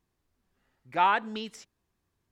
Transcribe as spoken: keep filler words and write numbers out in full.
God meets